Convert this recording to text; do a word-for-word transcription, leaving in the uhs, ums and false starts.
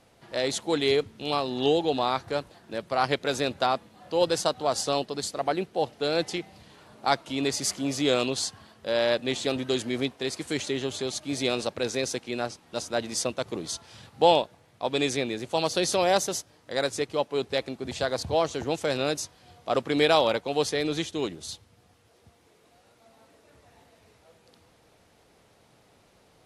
é, escolher uma logomarca, né, para representar toda essa atuação, todo esse trabalho importante aqui nesses quinze anos, é, neste ano de dois mil e vinte e três, que festeja os seus quinze anos, a presença aqui na, na cidade de Santa Cruz. Bom, Albanese e Anês, informações são essas. Agradecer aqui o apoio técnico de Chagas Costa, João Fernandes, para o Primeira Hora. Com você aí nos estúdios.